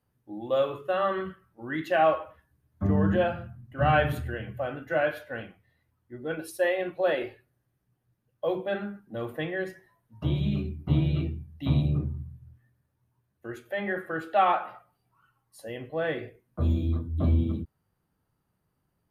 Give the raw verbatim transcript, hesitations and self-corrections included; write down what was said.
low thumb, reach out, Georgia, drive string, find the drive string. You're going to say and play, open, no fingers, D, D, D. First finger, first dot, say and play, E, E.